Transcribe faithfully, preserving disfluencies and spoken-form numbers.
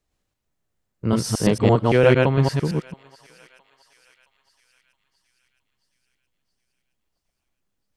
No sé cómo a qué hora comencé.